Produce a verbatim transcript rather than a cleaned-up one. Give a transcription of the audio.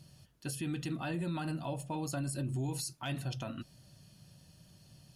dass wir mit dem allgemeinen Aufbau seines Entwurfs einverstanden sind.